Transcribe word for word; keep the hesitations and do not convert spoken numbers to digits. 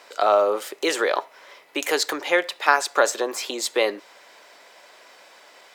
of Israel, because compared to past presidents, he's been